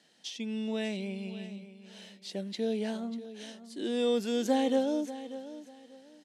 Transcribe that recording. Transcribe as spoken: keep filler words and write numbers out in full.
欣慰，像这样自由自在的